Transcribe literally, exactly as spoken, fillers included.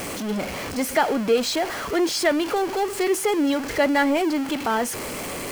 की है, जिसका उद्देश्य उन श्रमिकों को फिर से नियुक्त करना है जिनके पास